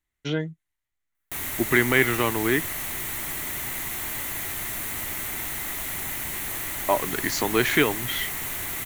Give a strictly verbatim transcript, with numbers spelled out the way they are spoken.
O primeiro John Wick. Oh, isso são dois filmes.